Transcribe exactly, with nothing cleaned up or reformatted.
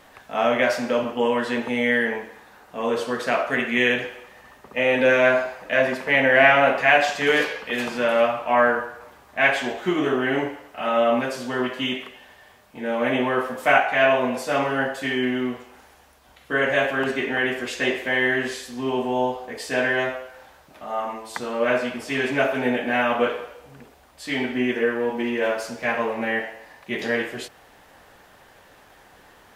Uh, we got some double blowers in here, and all this works out pretty good. And uh, as he's panning around, attached to it is uh, our actual cooler room. Um, this is where we keep, you know, anywhere from fat cattle in the summer to bred heifers getting ready for state fairs, Louisville, et cetera. Um, so as you can see, there's nothing in it now, but soon to be there will be uh, some cattle in there getting ready for